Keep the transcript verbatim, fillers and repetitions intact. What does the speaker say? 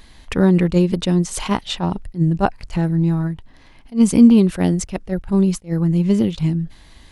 or under David Jones's hat shop in the Buck Tavern yard, and his Indian friends kept their ponies there when they visited him.